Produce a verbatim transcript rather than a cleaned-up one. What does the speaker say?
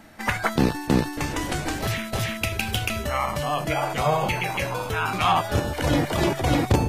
呀呀呀呀呀！